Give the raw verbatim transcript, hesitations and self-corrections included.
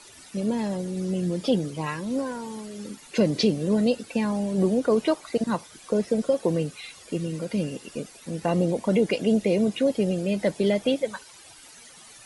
Nếu mà mình muốn chỉnh dáng, ơ, chuẩn chỉnh luôn ấy, theo đúng cấu trúc sinh học cơ xương khớp của mình thì mình có thể và mình cũng có điều kiện kinh tế một chút thì mình nên tập Pilates em ạ.